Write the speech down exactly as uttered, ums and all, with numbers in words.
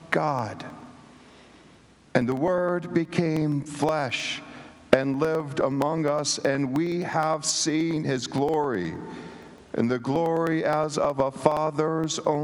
God. And the Word became flesh and lived among us, and we have seen his glory, and the glory as of a Father's own